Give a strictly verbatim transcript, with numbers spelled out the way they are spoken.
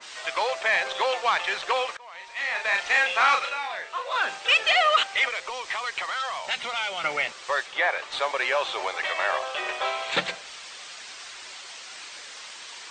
The gold pens, gold watches, gold coins, and that ten thousand dollars. I won. Me too. Even a gold-colored Camaro. That's what I want to win. Forget it. Somebody else will win the Camaro.